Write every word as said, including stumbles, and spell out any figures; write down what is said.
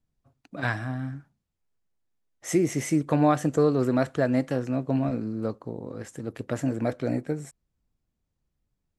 Ajá. Sí, sí, sí, cómo hacen todos los demás planetas, ¿no? Cómo lo, co- este, lo que pasa en los demás planetas.